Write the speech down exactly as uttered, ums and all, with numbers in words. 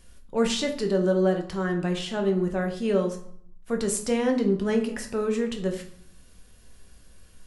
or shifted a little at a time by shoving with our heels, for to stand in blank exposure to the